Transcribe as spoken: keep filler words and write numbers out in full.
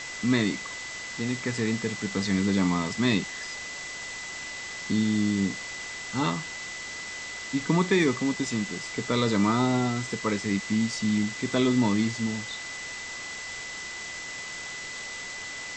médico, tiene que hacer interpretaciones de llamadas médicas. Y... Ah, ¿y cómo te digo? ¿Cómo te sientes? ¿Qué tal las llamadas? ¿Te parece difícil? ¿Qué tal los modismos?